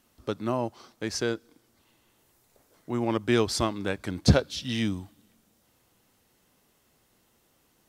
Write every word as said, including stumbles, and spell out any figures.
But no, they said, we want to build something that can touch you